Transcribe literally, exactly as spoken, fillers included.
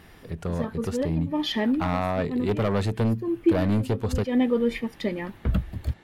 Je to, je to stejný. A je pravda, že ten trénink je podstatně... doświadczenia.